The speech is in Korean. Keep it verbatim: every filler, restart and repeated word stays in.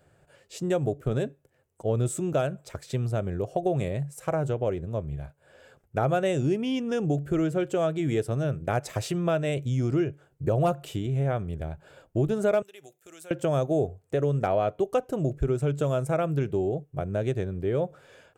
신년 목표는 어느 순간 작심삼일로 허공에 사라져버리는 겁니다. 나만의 의미 있는 목표를 설정하기 위해서는 나 자신만의 이유를 명확히 해야 합니다. 모든 사람들이 목표를 설정하고 때론 나와 똑같은 목표를 설정한 사람들도 만나게 되는데요.